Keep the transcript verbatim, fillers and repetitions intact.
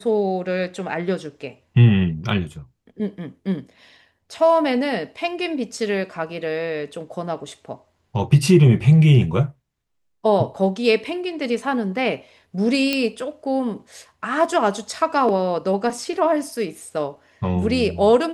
소를 좀 알려줄게. 음, 알려줘. 응, 응, 응. 처음에는 펭귄 비치를 가기를 좀 권하고 싶어. 어, 비치 이름이 펭귄인 거야? 어, 거기에 펭귄들이 사는데 물이 조금 아주 아주 차가워. 너가 싫어할 수 있어. 어, 물이 얼음